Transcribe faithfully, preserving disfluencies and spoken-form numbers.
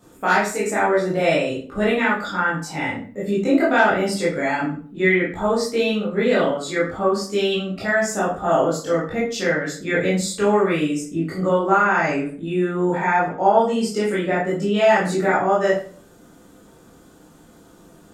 five, six hours a day, putting out content. If you think about Instagram, you're posting reels, you're posting carousel posts or pictures, you're in stories, you can go live, you have all these different, you got the D Ms, you got all the